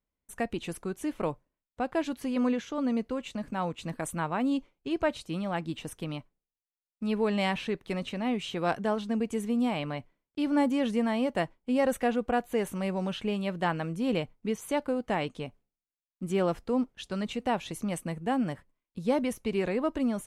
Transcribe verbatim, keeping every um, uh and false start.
скопическую цифру, покажутся ему лишенными точных научных оснований и почти нелогическими. Невольные ошибки начинающего должны быть извиняемы, и в надежде на это я расскажу процесс моего мышления в данном деле без всякой утайки. Дело в том, что, начитавшись местных данных, я без перерыва принялся